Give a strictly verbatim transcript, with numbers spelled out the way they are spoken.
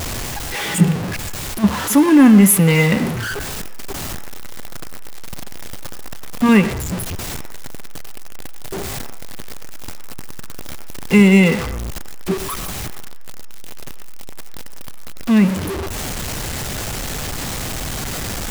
あ、そうなんですね。はい。ええ。はい。